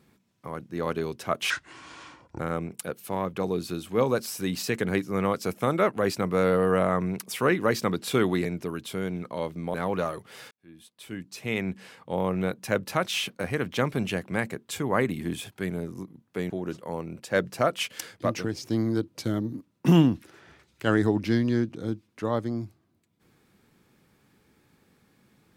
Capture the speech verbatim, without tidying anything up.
the Ideal Touch um, at five dollars as well. That's the second heat of the Knights of Thunder. Race number um, three. Race number two, we end the return of Monaldo, who's two ten on Tab Touch, ahead of Jumpin' Jack Mac at two eighty, who's been a, been ordered on Tab Touch. But interesting the, that um, Gary Hall Junior uh, driving